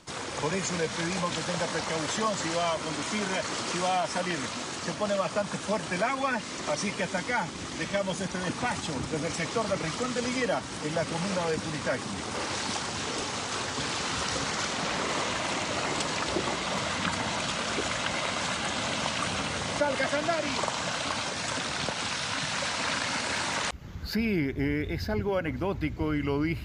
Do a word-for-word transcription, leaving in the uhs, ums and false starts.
Por eso les pedimos que tenga precaución si va a conducir, si va a salir. Se pone bastante fuerte el agua, así que hasta acá dejamos este despacho desde el sector del Rincón de la Higuera, en la comuna de Punitaqui. ¡Salga, Sandari! Sí, eh, es algo anecdótico y lo dije